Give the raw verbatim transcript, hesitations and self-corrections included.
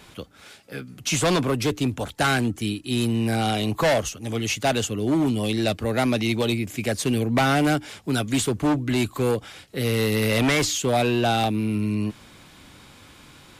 Eh, ci sono progetti importanti in, uh, in corso, ne voglio citare solo uno: il programma di riqualificazione urbana, un avviso pubblico eh, emesso alla... Um,